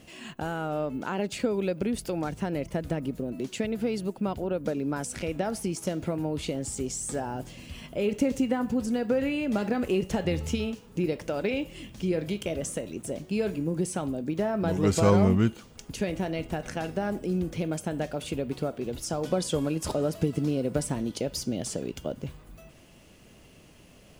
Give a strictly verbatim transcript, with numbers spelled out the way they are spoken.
არაჩვეულებრივ სტუმართან ერთად დაგიბრუნდით. ჩვენი Facebook მაყურებელი მას ხედავს Eastern Promotions-ის ერთ-ერთი დამფუძნებელი, მაგრამ ერთადერთი დირექტორი გიორგი კერესელიძე. გიორგი, მოგესალმები და მადლობა რომ ჩვენთან ერთად ხარ და იმ თემასთან დაკავშირებით ვაპირებთ საუბარს, რომელიც ყველას ბედნიერებას ანიჭებს, მე ასე ვიტყოდი.